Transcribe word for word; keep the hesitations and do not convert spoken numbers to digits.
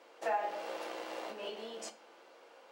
that maybe